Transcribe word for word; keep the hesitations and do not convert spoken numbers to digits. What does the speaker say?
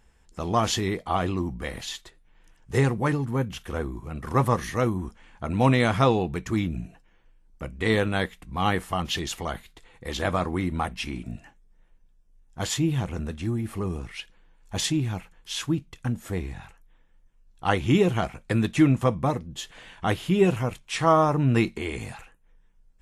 The lassie I loo best. There wild woods grow, and rivers row, and mony a hill between, but day and night my fancy's flicht is ever wi' my Jean. I see her in the dewy flowers, I see her sweet and fair, I hear her in the tuneful birds, I hear her charm the air.